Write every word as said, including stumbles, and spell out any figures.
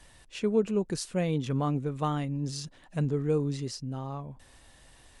She would look strange among the vines and the roses now.